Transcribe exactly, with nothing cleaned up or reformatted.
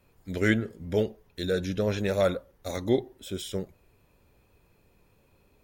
Brune, Bon et l'adjudant-général Argod se sont